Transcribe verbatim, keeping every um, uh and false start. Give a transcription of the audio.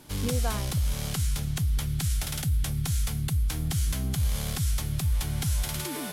New vibe.